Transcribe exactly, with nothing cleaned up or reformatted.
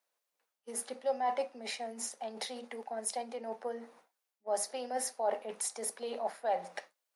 His diplomatic mission's entry to Constantinople was famous for its display of wealth.